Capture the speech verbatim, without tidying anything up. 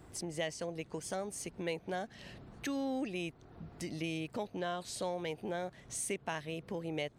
L'optimisation de l'éco-centre, c'est que maintenant, tous les, les conteneurs sont maintenant séparés pour y mettre